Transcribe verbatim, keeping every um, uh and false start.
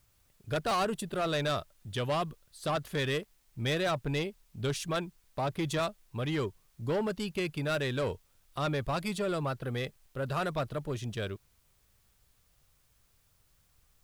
గత ఆరు చిత్రాలైన జవాబ్, సాత్ ఫేరే, మేరే అప్నే, దుష్మన్, పాకీజా మరియు గోమతి కే కినారేలో ఆమె పాకీజాలో మాత్రమే ప్రధాన పాత్ర పోషించారు.